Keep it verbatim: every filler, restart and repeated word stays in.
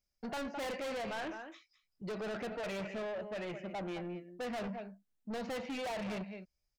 tan cerca y demás, yo creo que por eso, por eso también, pues no sé si Argentina